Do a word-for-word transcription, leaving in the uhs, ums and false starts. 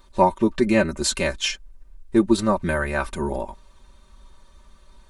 Locke looked again at the sketch. It was not Mary after all.